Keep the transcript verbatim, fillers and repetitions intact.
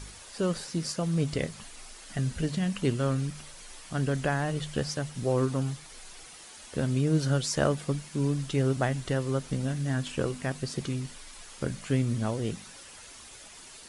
So she submitted, and presently learned, under dire stress of boredom, to amuse herself a good deal by developing a natural capacity for dreaming awake.